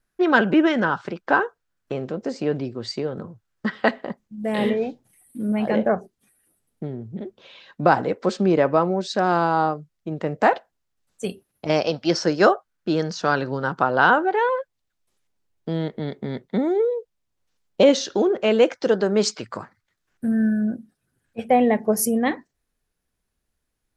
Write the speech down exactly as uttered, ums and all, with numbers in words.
animal vive en África? Y entonces yo digo sí o no. Dale, me ¿Vale? encantó. Ujú. Vale, pues mira, vamos a intentar. Sí. Eh, empiezo yo, pienso alguna palabra. Mm, mm, mm, mm. Es un electrodoméstico. Mm, ¿está en la cocina?